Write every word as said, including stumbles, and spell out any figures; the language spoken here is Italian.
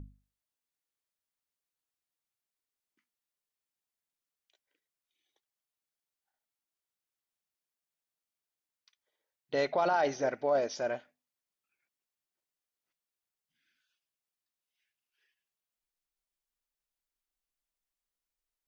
The Equalizer può essere.